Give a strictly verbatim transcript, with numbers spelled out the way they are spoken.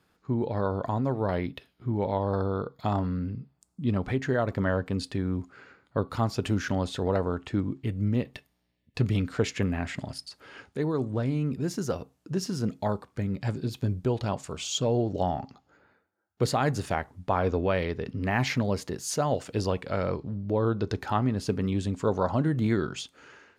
who are on the right, who are, um, you know, patriotic Americans to, or constitutionalists or whatever, to admit to being Christian nationalists. They were laying, this is a, this is an arc being, it's been built out for so long. Besides the fact, by the way, that nationalist itself is like a word that the communists have been using for over one hundred years